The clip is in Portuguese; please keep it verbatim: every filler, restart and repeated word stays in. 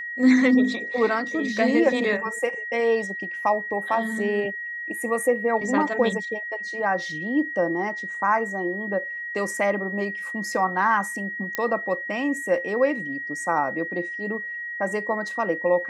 Durante o E fica dia, que que revirando. você fez, o que que faltou fazer. Ah. E se você vê alguma coisa Exatamente. que ainda te agita, né, te faz ainda teu cérebro meio que funcionar, assim, com toda a potência, eu evito, sabe. Eu prefiro fazer como eu te falei, colocar